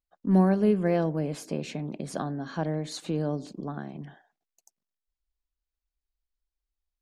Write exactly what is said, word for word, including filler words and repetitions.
Morley railway station is on the Huddersfield Line.